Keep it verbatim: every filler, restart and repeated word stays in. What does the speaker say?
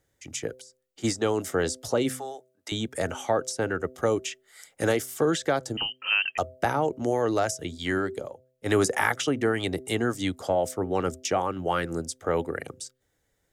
relationships. He's known for his playful, deep, and heart-centered approach, and I first got to meet him about more or less a year ago, and it was actually during an interview call for one of John Wineland's programs.